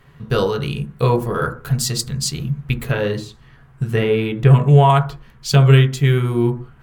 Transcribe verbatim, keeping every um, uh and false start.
ability over consistency because they don't want somebody to